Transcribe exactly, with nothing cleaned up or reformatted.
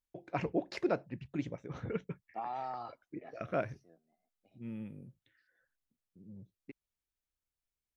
おあの大きくなってびっくりしますよ。ああ、いや、そうはい。ですよね。うん。うん